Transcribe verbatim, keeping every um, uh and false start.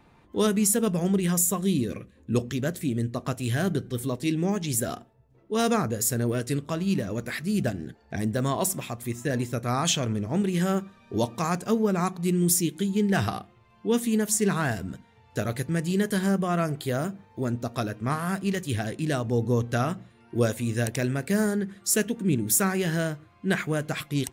وبسبب عمرها الصغير لقبت في منطقتها بالطفلة المعجزة. وبعد سنوات قليلة وتحديدا عندما أصبحت في الثالثة عشر من عمرها وقعت أول عقد موسيقي لها، وفي نفس العام تركت مدينتها بارانكيا وانتقلت مع عائلتها إلى بوغوتا، وفي ذاك المكان ستكمل سعيها نحو تحقيق